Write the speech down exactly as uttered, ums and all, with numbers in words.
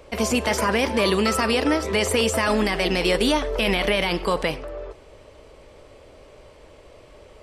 Necesitas saber de lunes a viernes de seis a una del mediodía en Herrera en COPE.